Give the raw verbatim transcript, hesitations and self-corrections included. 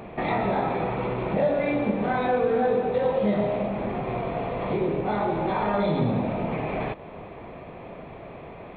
He was probably nine.